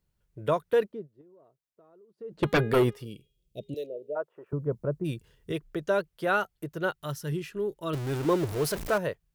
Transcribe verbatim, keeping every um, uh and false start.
Doctor की जिह्वा तालू से चिपक गई थी। अपने नवजात शिशु के प्रति एक पिता क्या इतना असहिष्णु और निर्मम हो सकता है?